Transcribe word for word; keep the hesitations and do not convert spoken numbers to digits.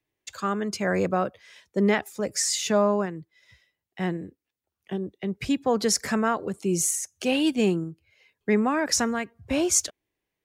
commentary about the Netflix show, and and and and people just come out with these scathing remarks. I'm like, based